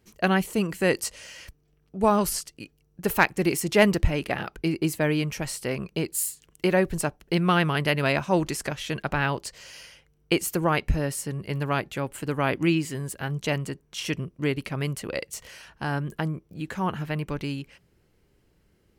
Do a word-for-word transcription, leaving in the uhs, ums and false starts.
And I think that whilst the fact that it's a gender pay gap is, is very interesting, it's it opens up, in my mind anyway, a whole discussion about it's the right person in the right job for the right reasons, and gender shouldn't really come into it. Um, and you can't have anybody